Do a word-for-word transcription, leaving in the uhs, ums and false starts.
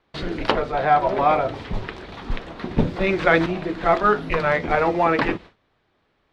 because I have a lot of things I need to cover, and I, I don't want to get